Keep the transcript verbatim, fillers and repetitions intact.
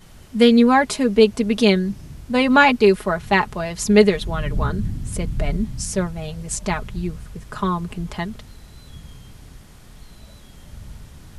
"Then you are too big to begin, though you might do for a fat boy if Smithers wanted one," said Ben, surveying the stout youth with calm contempt.